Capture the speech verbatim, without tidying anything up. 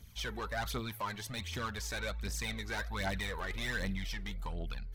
Should work absolutely fine. Just make sure to set it up the same exact way I did it right here, and you should be golden.